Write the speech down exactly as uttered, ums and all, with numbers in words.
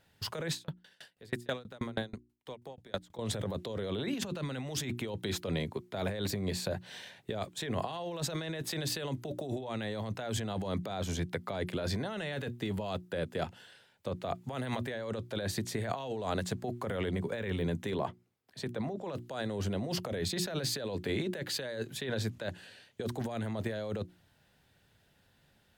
Puskarissa. Ja sitten siellä oli tämmöinen, tuolla Popiats-konservatorio, oli iso tämmöinen musiikkiopisto niin kuin täällä Helsingissä. Ja siinä on aula, sä menet sinne, siellä on pukuhuone, johon täysin avoin pääsy sitten kaikilla. Ja sinne aina jätettiin vaatteet ja tota, vanhemmat jäi odottelemaan sitten siihen aulaan, että se pukkari oli niin kuin erillinen tila. Sitten mukulat painuu sinne muskariin sisälle, siellä oltiin itekseen ja siinä sitten jotkut vanhemmat jäi odottelemaan.